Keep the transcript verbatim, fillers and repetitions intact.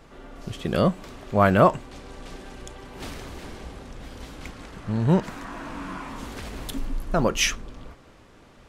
Just, you know, why not? Mm-hmm. How much?